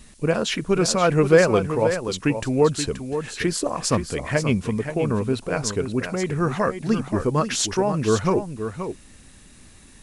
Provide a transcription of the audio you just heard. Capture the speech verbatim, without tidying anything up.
But as she put aside her veil and crossed the street towards him, she saw something hanging from the corner of his basket which made her heart leap with a much stronger hope.